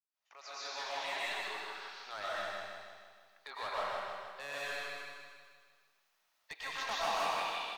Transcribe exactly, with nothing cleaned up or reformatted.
para o seu desenvolvimento, não é? Agora, uh, aquilo que estava ali